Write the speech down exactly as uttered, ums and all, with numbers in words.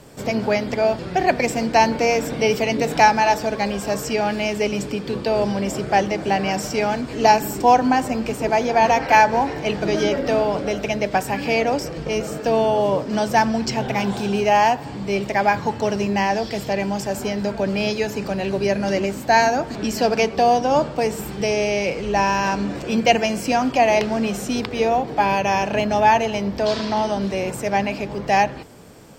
Este encuentro, pues, representantes de diferentes cámaras, organizaciones, del Instituto Municipal de Planeación, las formas en que se va a llevar a cabo el proyecto del tren de pasajeros. Esto nos da mucha tranquilidad del trabajo coordinado que estaremos haciendo con ellos y con el gobierno del estado, y sobre todo pues de la intervención que hará el municipio para renovar el entorno donde se van a ejecutar.